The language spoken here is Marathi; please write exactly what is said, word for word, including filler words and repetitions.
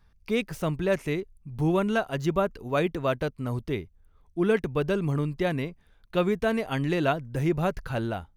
केक संपल्याचे भुवनला अजिबात वाईट वाटत नव्हते, उलट बदल म्हणून त्याने कविताने आणलेला दहीभात खाल्ला.